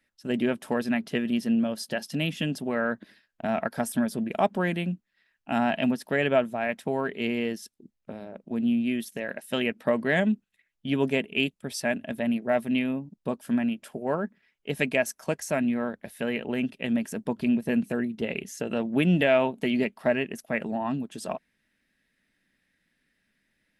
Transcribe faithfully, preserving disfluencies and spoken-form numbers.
So they do have tours and activities in most destinations where uh, our customers will be operating. Uh, and what's great about Viator is uh, when you use their affiliate program, you will get eight percent of any revenue booked from any tour if a guest clicks on your affiliate link and makes a booking within thirty days. So the window that you get credit is quite long, which is all.